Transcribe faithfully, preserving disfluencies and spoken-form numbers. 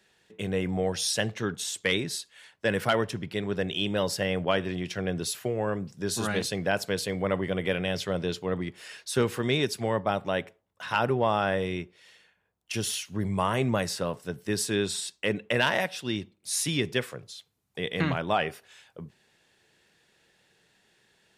in a more centered space than if I were to begin with an email saying, why didn't you turn in this form? This is right. missing, that's missing. When are we going to get an answer on this? When are we? So for me, it's more about like, how do I just remind myself that this is, and, and I actually see a difference in, in hmm. my life.